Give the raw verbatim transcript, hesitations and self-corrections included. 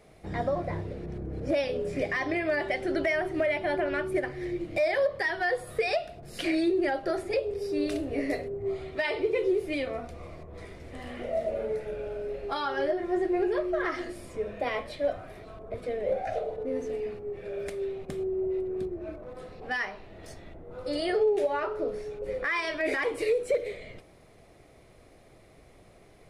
Amoldada. Gente, a minha irmã até tudo bem ela se molhar que ela tava na piscina. Eu tava sequinha, eu tô sequinha. Vai, fica aqui em cima. Ó, mas é pra fazer pergunta fácil. Tá, deixa eu... Deixa eu ver. Deus meu. Vai. E o óculos? Ah, é verdade, gente.